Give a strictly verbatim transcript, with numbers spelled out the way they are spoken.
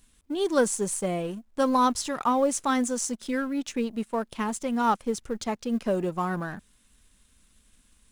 Needless to say, the lobster always finds a secure retreat before casting off his protecting coat of armor.